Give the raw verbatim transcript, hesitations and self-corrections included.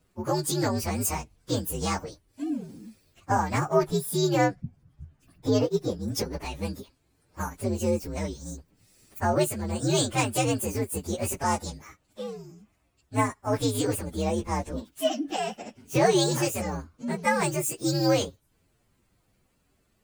武功金融传承电子压尾，嗯，哦，然后 O T C 呢跌了 一点零九个百分点，哦，这个就是主要原因。哦，为什么呢？因为你看加权指数只跌二十八点嘛，嗯，那 O T C 为什么跌了一趴多？真的，主要原因是什么？那当然就是因为